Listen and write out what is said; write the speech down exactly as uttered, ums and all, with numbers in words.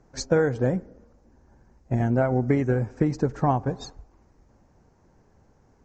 next Thursday, and that will be the Feast of Trumpets.